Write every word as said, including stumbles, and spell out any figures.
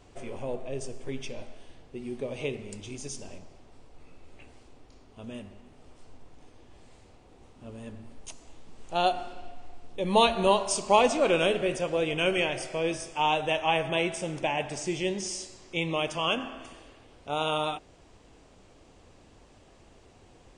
for your help as a preacher, that you go ahead of me in Jesus' name. Amen. Amen. Uh, it might not surprise you, I don't know, depends how well you know me, I suppose, uh, that I have made some bad decisions in my time. Uh,